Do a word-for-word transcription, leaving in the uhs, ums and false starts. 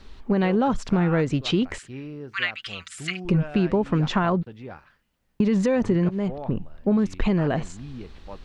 When I lost my rosy cheeks, when I became sick and feeble from child, he deserted and left me, almost penniless.